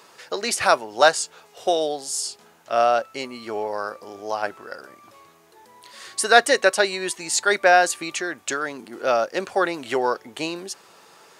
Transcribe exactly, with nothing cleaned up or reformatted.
at least have less holes uh, in your library. So that's it. That's how you use the Scrape As feature during uh, importing your games.